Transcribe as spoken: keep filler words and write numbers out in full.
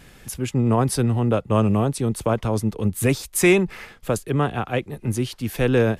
Zwischen neunzehnhundertneunundneunzig und zweitausendsechzehn fast immer ereigneten sich die Fälle